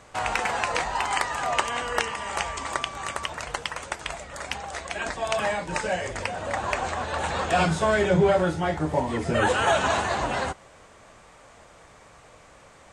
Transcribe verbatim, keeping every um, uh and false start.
Very nice. That's all I have to say. And I'm sorry to whoever's microphone this is.